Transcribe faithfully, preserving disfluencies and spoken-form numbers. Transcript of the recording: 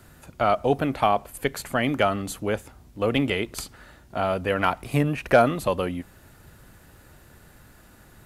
uh, open-top fixed-frame guns with loading gates. Uh, they're not hinged guns, although you